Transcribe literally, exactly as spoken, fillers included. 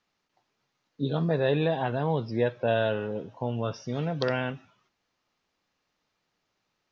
ایران به دلیل عدم عضویت در کنوانسیون برن